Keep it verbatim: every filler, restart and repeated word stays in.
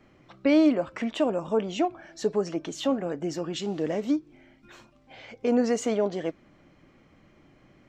pays, leur culture, leur religion, se posent les questions de, des origines de la vie. Et nous essayons d'y répondre.